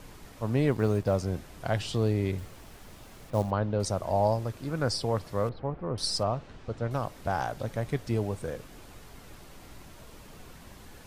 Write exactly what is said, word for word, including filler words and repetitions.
For me, it really doesn't. Actually, don't mind those at all. Like, even a sore throat. Sore throats suck, but they're not bad. Like, I could deal with it.